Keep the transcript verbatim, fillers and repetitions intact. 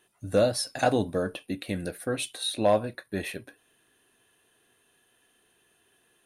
Thus Adalbert became the first Slavic bishop.